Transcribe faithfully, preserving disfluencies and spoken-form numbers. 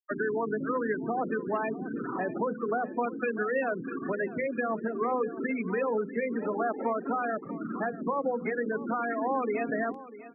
One of the earlier caution flags and pushed the left front fender in. When they came down pit road, Steve Mill, who changes the left front tire, had trouble getting the tire on. He had to have